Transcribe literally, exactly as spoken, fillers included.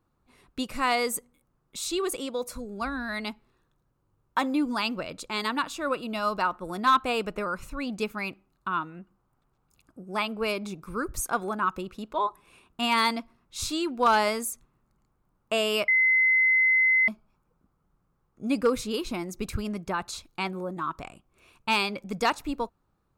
because she was able to learn a new language. And I'm not sure what you know about the Lenape, but there are three different um, language groups of Lenape people. And she was a negotiations between the Dutch and the Lenape. And the Dutch people